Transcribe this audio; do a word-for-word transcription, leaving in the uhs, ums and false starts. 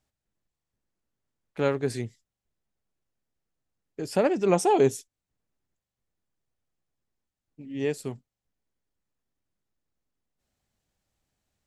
Claro que sí. Eh, ¿Sabes? ¿Te la sabes? Y eso.